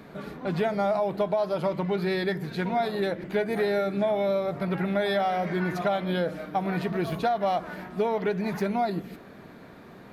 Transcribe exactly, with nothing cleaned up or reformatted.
Gen autobaza și autobuze electrice noi, clădire nouă pentru primăria din Țcani a municipiului Suceava, două grădinițe noi.